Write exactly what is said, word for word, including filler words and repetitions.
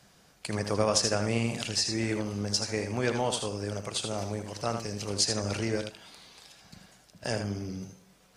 que me tocaba hacer a mí, recibí un mensaje muy hermoso de una persona muy importante dentro del seno de River, um,